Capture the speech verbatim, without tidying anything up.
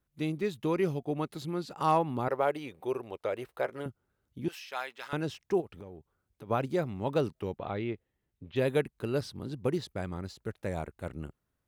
تہنٛدِس دورِ حکوٗمتَس منٛز آو مارواڑی گُر متعارف کرنہٕ، یُس شاہ جہانَس ٹوٹھ گوٚو، تہٕ واریٛاہ مۄغل توپہٕ آیہِ جے گڑھ قلعس منٛز بٔڑِس پیمانَس پٮ۪ٹھ تیار کرنہٕ۔